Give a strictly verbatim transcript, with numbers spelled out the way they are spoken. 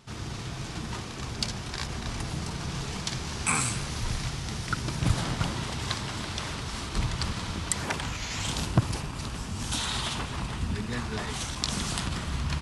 Brilliant light.